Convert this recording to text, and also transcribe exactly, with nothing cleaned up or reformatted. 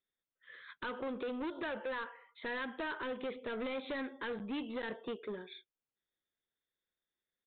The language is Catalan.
El contingut del pla s'adapta al que estableixen els dits articles.